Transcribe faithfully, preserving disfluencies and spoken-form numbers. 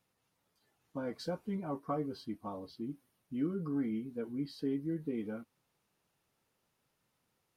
By accepting our privacy policy, you agree that we save your data